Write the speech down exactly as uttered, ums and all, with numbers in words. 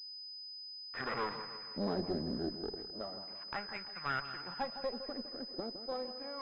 Today's... Well, I think tomorrow should be my day. That's fine too.